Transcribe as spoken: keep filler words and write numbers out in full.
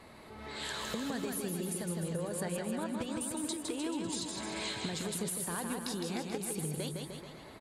Uma descendência numerosa é uma bênção de Deus. Mas você sabe o que é descendente?